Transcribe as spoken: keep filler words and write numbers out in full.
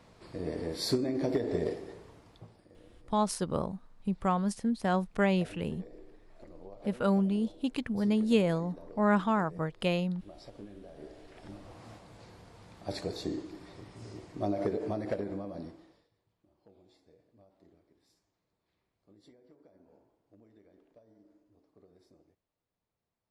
Possible, he promised himself bravely. If only he could win a Yale or a Harvard game.